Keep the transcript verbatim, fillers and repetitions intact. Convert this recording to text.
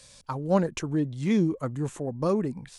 I want it to rid you of your forebodings.